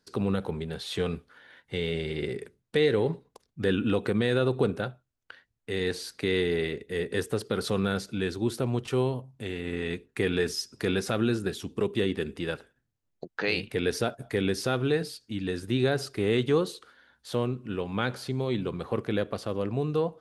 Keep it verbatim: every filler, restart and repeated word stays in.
es como una combinación. Eh, pero de lo que me he dado cuenta es que eh, estas personas les gusta mucho eh, que les, que les hables de su propia identidad. Ok, Eh, que les, ha- que les hables y les digas que ellos son lo máximo y lo mejor que le ha pasado al mundo